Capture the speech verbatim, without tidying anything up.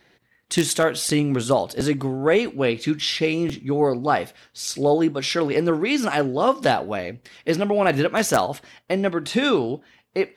to start seeing results. It's a great way to change your life slowly but surely. And the reason I love that way is, number one, I did it myself. And number two, it